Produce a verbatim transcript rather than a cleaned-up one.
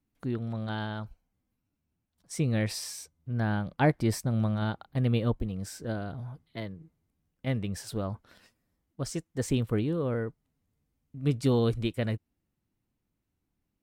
yung mga singers ng artists ng mga anime openings uh, and endings as well. Was it the same for you or medyo hindi ka nag